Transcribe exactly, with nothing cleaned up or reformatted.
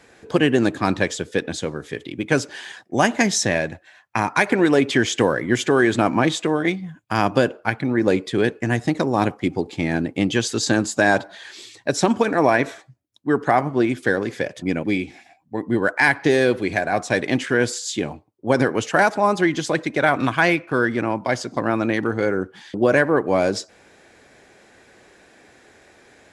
Put it in the context of fitness over fifty, because like I said, uh, I can relate to your story. Your story is not my story, uh, but I can relate to it. And I think a lot of people can, in just the sense that at some point in our life, we're probably fairly fit. You know, we we were active, we had outside interests, you know, whether it was triathlons or you just like to get out and hike or, you know, bicycle around the neighborhood or whatever it was.